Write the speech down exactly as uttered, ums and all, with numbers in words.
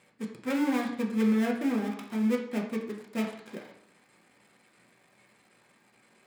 The spring master of the American West on this subject is Jeff Smith.